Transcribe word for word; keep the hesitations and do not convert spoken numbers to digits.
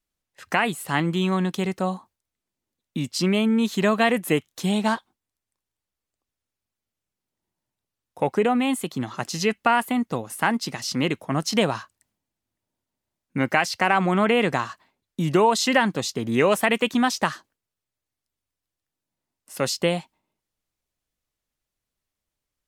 深い山林を抜けると、一面に広がる絶景が。国土面積の はちじゅっパーセント を山地が占めるこの地では、昔からモノレールが移動手段として利用されてきました。そして、